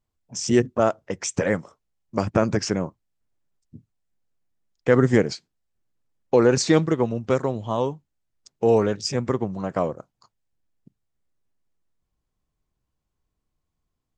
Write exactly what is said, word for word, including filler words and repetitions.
Sí está extrema, bastante extrema. ¿Qué prefieres? ¿Oler siempre como un perro mojado o oler siempre como una cabra?